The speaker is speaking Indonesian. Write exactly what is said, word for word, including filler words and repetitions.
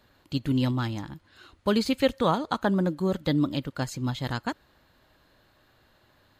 Di dunia maya, polisi virtual akan menegur dan mengedukasi masyarakat